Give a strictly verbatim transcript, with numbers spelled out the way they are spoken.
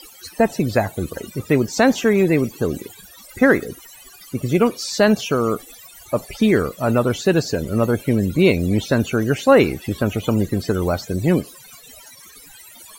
That's exactly right. If they would censor you, they would kill you. Period. Because you don't censor a peer, another citizen, another human being. You censor your slaves. You censor someone you consider less than human.